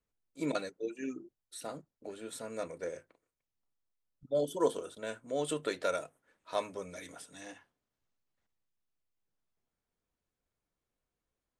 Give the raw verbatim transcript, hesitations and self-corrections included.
今ね、ごじゅうさん?ごじゅうさん なので、もうそろそろですね。もうちょっといたら半分になりますね。